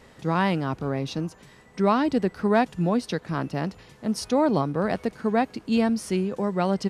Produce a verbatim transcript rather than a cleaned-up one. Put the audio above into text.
Drying operations: dry to the correct moisture content and store lumber at the correct E M C or relative